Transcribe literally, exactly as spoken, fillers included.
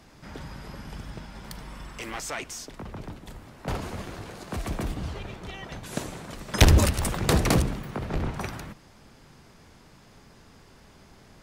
In my sights.